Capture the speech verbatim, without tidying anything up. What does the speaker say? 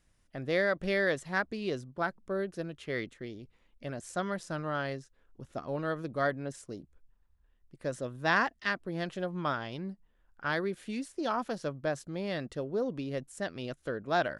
and there appear as happy as blackbirds in a cherry tree in a summer sunrise with the owner of the garden asleep. Because of that apprehension of mine, I refused the office of best man till Willoughby had sent me a third letter.